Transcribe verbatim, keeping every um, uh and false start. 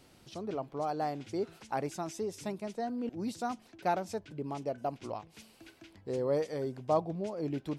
de l'emploi à l'A N P a recensé cinquante et un mille huit cent quarante-sept demandeurs d'emploi. Et ouais, Gbagoumo et le taux